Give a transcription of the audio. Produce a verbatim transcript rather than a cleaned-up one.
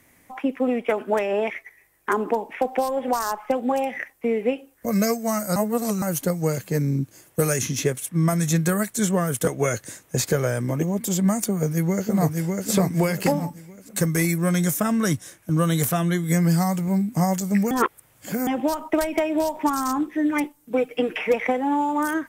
People who don't work, and but footballers' wives don't work, do they? Well, no, our wives don't work in relationships. Managing directors' wives don't work. They still earn money. What does it matter whether they work or not? They work. Some working well, can be running a family, and running a family can be harder than harder than work. Now, what the way they walk around and like with in cricket and all that.